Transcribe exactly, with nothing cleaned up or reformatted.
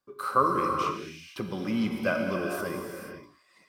courage to believe that little thing.